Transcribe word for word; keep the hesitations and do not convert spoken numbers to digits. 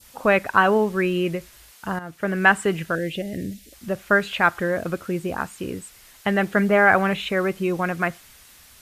quick, I will read uh, from the Message version, the first chapter of Ecclesiastes. And then from there, I want to share with you one of my